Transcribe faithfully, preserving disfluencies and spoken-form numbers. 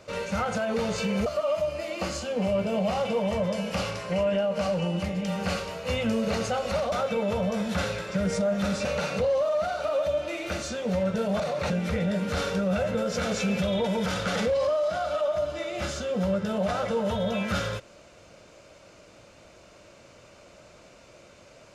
插在我心中，你是我的花朵，我要保护你，一路都上花朵，就算你是我，你是我的花，身边有很多小石头，我，你是我的花朵。